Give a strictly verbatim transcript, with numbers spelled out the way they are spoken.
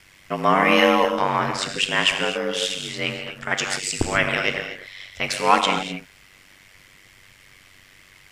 Mario on Super Smash Bros. Using the Project sixty-four emulator. Thanks for watching.